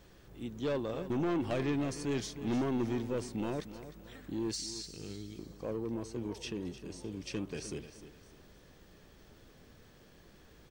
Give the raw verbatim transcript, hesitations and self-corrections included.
Իդեալը, նման հայրենասեր, նման նվիրված մարդ, ես կարող եմ ասել, որ չէի տեսել ու չեմ տեսել։